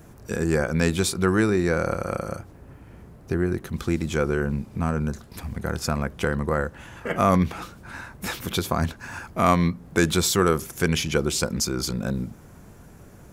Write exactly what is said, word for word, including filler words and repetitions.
Yeah, yeah, and they just, they're really, uh, they really complete each other, and not in a, oh my God, it sounded like Jerry Maguire, um, which is fine. Um, they just sort of finish each other's sentences, and, and